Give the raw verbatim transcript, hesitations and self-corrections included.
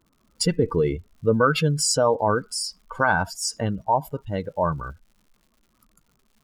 Typically, the merchants sell arts, crafts, and off-the-peg armor.